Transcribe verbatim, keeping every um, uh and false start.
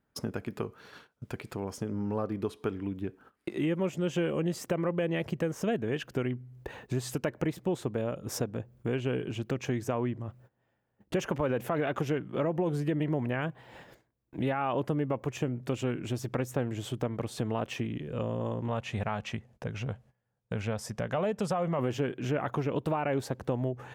vlastne takíto, takíto vlastne mladí, dospelí ľudia. Je možno, že oni si tam robia nejaký ten svet, vieš, ktorý, že si to tak prispôsobia sebe, vieš, že, že to, čo ich zaujíma. Ťažko povedať, fakt, akože Roblox ide mimo mňa. Ja o tom iba počujem to, že, že si predstavím, že sú tam proste mladší, uh, mladší hráči, takže... Takže asi tak. Ale je to zaujímavé, že, že akože otvárajú sa k tomu,